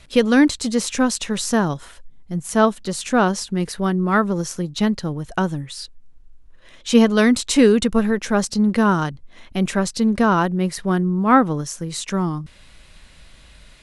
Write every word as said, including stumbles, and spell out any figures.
He had learned to distrust herself, and self-distrust makes one marvelously gentle with others. She had learned, too, to put her trust in God, and trust in God makes one marvelously strong.